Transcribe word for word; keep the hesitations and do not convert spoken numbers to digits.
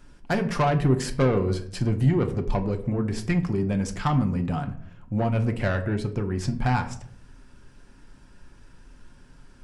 I have tried to expose to the view of the public more distinctly than is commonly done one of the characters of the recent past.